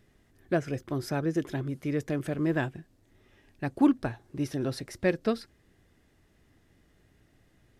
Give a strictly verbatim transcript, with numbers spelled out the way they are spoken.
las responsables de transmitir esta enfermedad. La culpa, dicen los expertos,